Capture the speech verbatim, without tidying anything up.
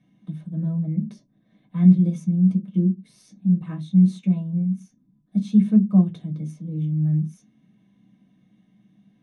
for the moment, and listening to Gluck's impassioned strains, that she forgot her disillusionments.